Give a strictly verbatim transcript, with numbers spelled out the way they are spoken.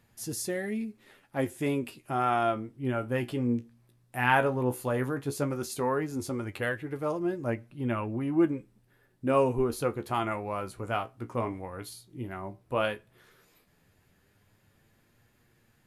necessary. I think, um, you know, they can add a little flavor to some of the stories and some of the character development. Like, you know, we wouldn't know who Ahsoka Tano was without the Clone Wars, you know, but